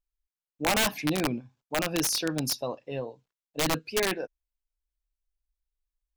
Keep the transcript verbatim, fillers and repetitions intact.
One afternoon, one of his servants fell ill, and it appeared